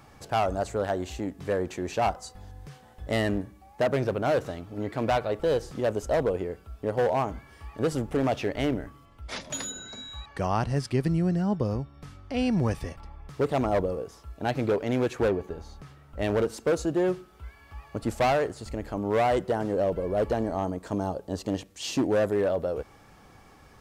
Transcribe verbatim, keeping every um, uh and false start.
Power, and that's really how you shoot very true shots. And that brings up another thing. When you come back like this, you have this elbow here, your whole arm. And this is pretty much your aimer. God has given you an elbow. Aim with it. Look how my elbow is. And I can go any which way with this. And what it's supposed to do, once you fire it, it's just going to come right down your elbow, right down your arm and come out. And it's going to shoot wherever your elbow is.